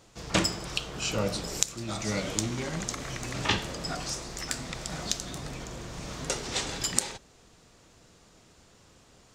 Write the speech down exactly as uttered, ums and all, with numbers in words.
Shards of freeze-dried blueberry.